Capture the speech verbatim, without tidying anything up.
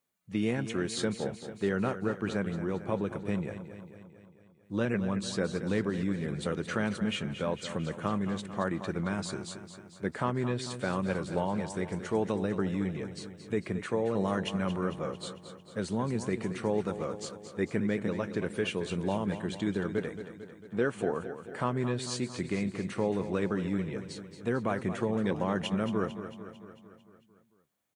The answer is simple: they are not representing real public opinion. Lenin once said that labor unions are the transmission belts from the Communist Party to the masses. The Communists found that as long as they control the labor unions, they control a large number of votes. As long as they control the votes, they can make elected officials and lawmakers do their bidding. Therefore, Communists seek to gain control of labor unions, thereby controlling a large number of